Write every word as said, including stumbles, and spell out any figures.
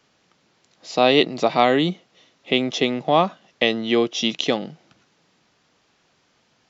Said Zahari Heng Cheng Hwa and Yeo Chee Kiong